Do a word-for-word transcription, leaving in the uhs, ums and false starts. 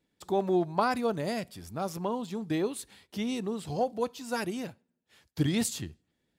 como marionetes nas mãos de um Deus que nos robotizaria. Triste